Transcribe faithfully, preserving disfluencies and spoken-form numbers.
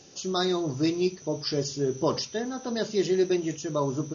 otrzymają wynik poprzez pocztę, natomiast jeżeli będzie trzeba uzupełnić